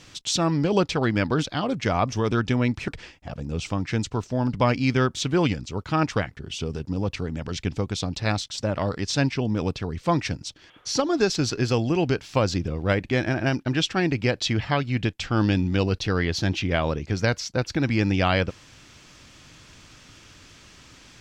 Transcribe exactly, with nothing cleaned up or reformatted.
some military members out of jobs where they're doing pure, having those functions performed by either civilians or contractors so that military members can focus on tasks that are essential military functions. Some of this is, is a little bit fuzzy, though, right? And, and I'm, I'm just trying to get to how you determine military essentiality, because that's that's going to be in the eye of the